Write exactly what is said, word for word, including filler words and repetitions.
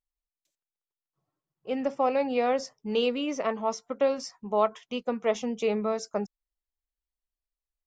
In the following years, navies and hospitals bought decompression chambers.